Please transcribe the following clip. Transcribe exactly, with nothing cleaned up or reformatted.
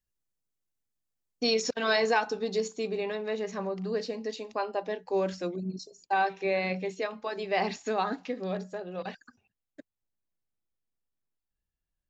Sì, sono esatto, più gestibili. Noi invece siamo duecentocinquanta per corso, quindi ci sta che, che sia un po' diverso anche forse allora.